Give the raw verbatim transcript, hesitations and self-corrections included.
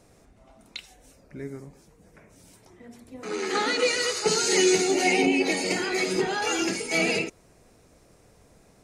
Play करो।